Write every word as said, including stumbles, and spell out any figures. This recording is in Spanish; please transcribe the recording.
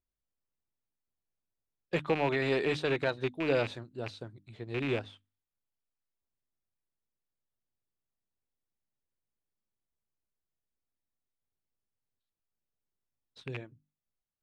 Es como que eso le articula las, las ingenierías. Sí.